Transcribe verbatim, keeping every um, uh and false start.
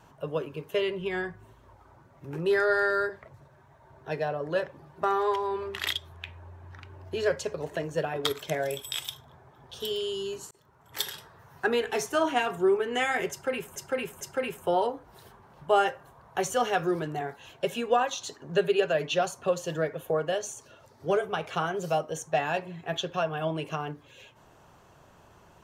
of what you can fit in here. Mirror. I got a lip balm. These are typical things that I would carry. Keys. I mean, I still have room in there. It's pretty, it's pretty, it's pretty full, but I still have room in there. If you watched the video that I just posted right before this, one of my cons about this bag, actually probably my only con,